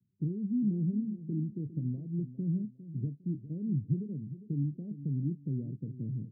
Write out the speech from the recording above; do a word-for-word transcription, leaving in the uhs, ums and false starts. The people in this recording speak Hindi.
क्रेजी मोहन फिल्म के संवाद लिखते हैं, जबकि एन झिबरन फिल्म का संगीत तैयार करते हैं।